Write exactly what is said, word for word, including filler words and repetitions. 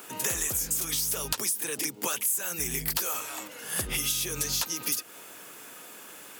Далец, слышь, встал быстро, ты пацан или кто? Еще начни пить.